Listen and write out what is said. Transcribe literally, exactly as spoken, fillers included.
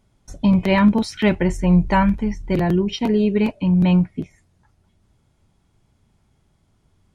Entre ambos representantes de la lucha libre en Memphis.